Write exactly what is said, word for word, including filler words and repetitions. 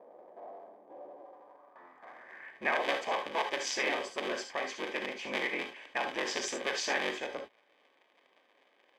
Now we're going to talk about the sales, the list price within the community. Now this is the percentage of the